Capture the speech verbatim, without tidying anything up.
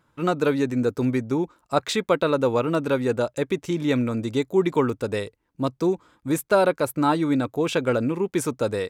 ವರ್ಣದ್ರವ್ಯದಿಂದ ತುಂಬಿದ್ದು, ಅಕ್ಷಿಪಟಲದ ವರ್ಣದ್ರವ್ಯದ ಎಪಿಥೀಲಿಯಂನೊಂದಿಗೆ ಕೂಡಿಕೊಳ್ಳುತ್ತದೆ ಮತ್ತು ವಿಸ್ತಾರಕ ಸ್ನಾಯುವಿನ ಕೋಶಗಳನ್ನು ರೂಪಿಸುತ್ತದೆ.